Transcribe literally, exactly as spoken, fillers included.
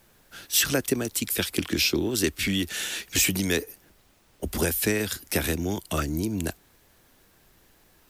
sur la thématique faire quelque chose. Et puis, je me suis dit, mais on pourrait faire carrément un hymne